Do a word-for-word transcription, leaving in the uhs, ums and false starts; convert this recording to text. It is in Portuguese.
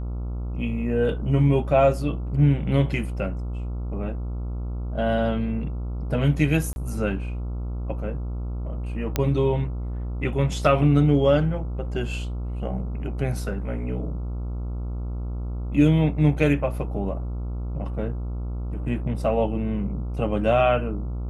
E eh, no meu caso, hum, não tive tantas, ok? Ahm, Também tive esse desejo, ok? Pronto, Eu quando, eu quando estava no no ano, para teres noção, eu pensei, bem, eu, eu não, não quero ir para a faculdade, ok? Eu queria começar logo a trabalhar,